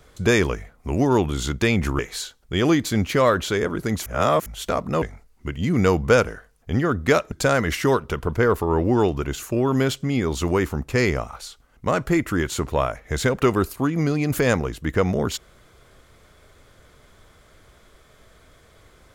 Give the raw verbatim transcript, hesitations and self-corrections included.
Daily, the world is a danger race. The elites in charge say everything's off. Stop knowing, but you know better. In your gut, time is short to prepare for a world that is four missed meals away from chaos. My Patriot Supply has helped over three million families become more